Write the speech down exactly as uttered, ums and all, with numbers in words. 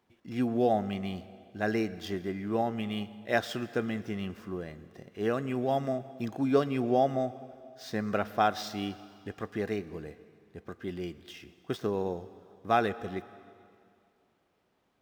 gli uomini, la legge degli uomini è assolutamente ininfluente e ogni uomo, in cui ogni uomo sembra farsi le proprie regole, le proprie leggi. Questo vale per le